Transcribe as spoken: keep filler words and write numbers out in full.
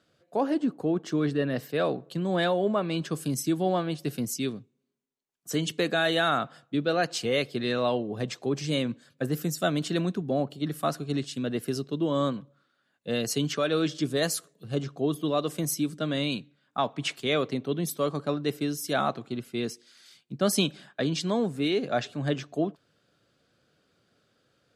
Qual head coach hoje da N F L que não é ou uma mente ofensiva ou uma mente defensiva? Se a gente pegar aí, ah, Bill Belichick, ele é lá o head coach G M, mas defensivamente ele é muito bom. O que ele faz com aquele time? A defesa todo ano. É, se a gente olha hoje diversos head coaches do lado ofensivo também. Ah, o Pete Carroll tem todo um histórico com aquela defesa de Seattle que ele fez. Então, assim, a gente não vê, acho que um head coach